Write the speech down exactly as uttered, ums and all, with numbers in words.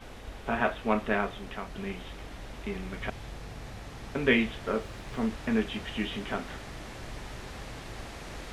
perhaps one thousand companies in the country, and these are from energy producing countries.